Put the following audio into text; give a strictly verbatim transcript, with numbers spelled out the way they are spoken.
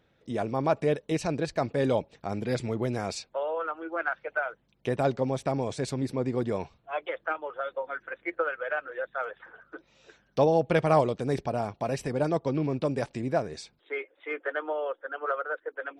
Y alma mater es Andrés Campelo. Andrés, muy buenas. Hola, muy buenas, ¿qué tal? ¿Qué tal? ¿Cómo estamos? Eso mismo digo yo. Aquí estamos, con el fresquito del verano, ya sabes. Todo preparado lo tenéis para, para este verano con un montón de actividades. Sí, sí, tenemos, tenemos, la verdad es que tenemos